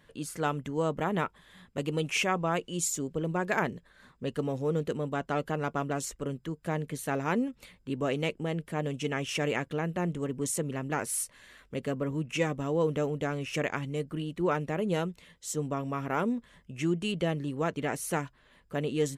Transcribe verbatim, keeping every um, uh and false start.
Islam dua beranak bagi mencabar isu perlembagaan. Mereka mohon untuk membatalkan lapan belas peruntukan kesalahan di bawah enactment Kanun Jenayah Syariah Kelantan dua ribu sembilan belas. Mereka berhujah bahawa undang-undang syariah negeri itu antaranya sumbang mahram, judi dan liwat tidak sah kerana ia